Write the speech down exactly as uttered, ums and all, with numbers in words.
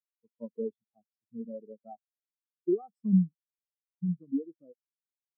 for corporation tax, no doubt about that. There are some things on the other side.